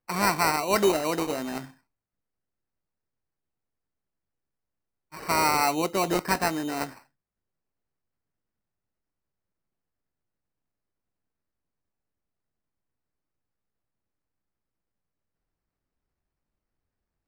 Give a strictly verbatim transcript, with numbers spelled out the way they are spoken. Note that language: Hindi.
हाँ हाँ ओडीआई ओडीआई में। हाँ वो तो देखा था मैंने।